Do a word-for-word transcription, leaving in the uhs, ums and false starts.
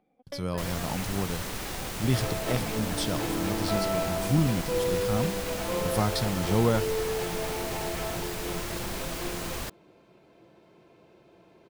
Terwijl ja, de antwoorden liggen toch echt in onszelf. En dat is iets wat we voelen met ons lichaam. En vaak zijn we zo erg